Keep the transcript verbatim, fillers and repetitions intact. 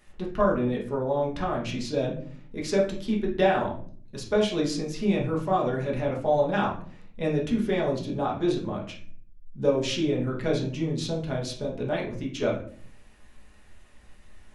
depart in it for a long time, she said, except to keep it down, especially since he and her father had had a falling out, and the two families did not visit much, though she and her cousin June sometimes spent the night with each other.